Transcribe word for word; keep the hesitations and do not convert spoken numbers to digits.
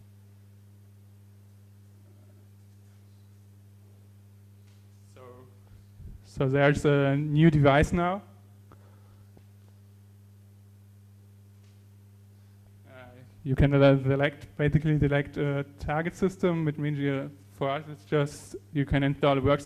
So, so there's a new device now. You can select, basically select a target system, which means you, for us it's just, you can install a workstation